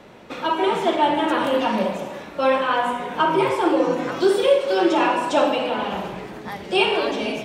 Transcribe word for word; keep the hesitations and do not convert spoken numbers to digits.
आपल्या सर्वांना माहीत आहेच, पण आज आपल्या समोर दुसरे दोन जॅक्स जम्पिंग करणार आहेत. ते म्हणजे